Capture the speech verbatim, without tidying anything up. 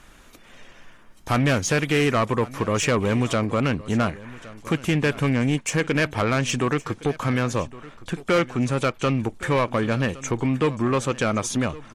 반면 세르게이 라브로프 러시아 외무장관은 이날 푸틴 대통령이 최근의 반란 시도를 극복하면서 특별 군사작전 목표와 관련해 조금도 물러서지 않았으며